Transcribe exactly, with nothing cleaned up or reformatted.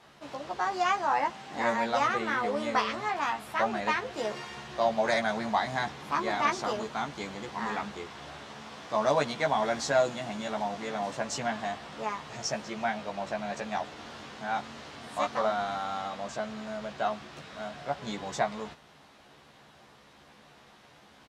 Cũng có báo giá rồi đó. Là giá mà nguyên bản đó là sáu mươi tám triệu. Còn màu đen là nguyên bản ha. Giá là sáu mươi tám triệu chứ không mười lăm triệu. Còn đối với những cái màu lên sơn chẳng hạn như là màu kia là màu xanh xi măng ha. Dạ. Xanh xi măng, còn màu xanh là xanh ngọc. Ha. Hoặc là màu xanh bên trong. À, rất nhiều màu xanh luôn.